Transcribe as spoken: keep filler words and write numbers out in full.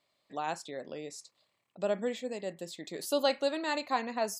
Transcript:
last year at least. But I'm pretty sure they did this year too. So, like, Liv and Maddie kind of has